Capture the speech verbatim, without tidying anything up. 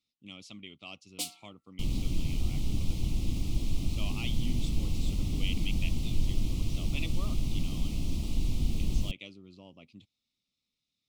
you know, as somebody with autism, it's harder for me to socially interact with other people. So I use sports as sort of a way to make that easier for myself, and it worked, you know. And it's like as a result, I can